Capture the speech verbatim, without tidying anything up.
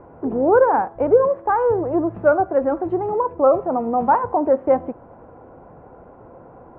Jura? Ele não está ilustrando a presença de nenhuma planta, não, não vai acontecer a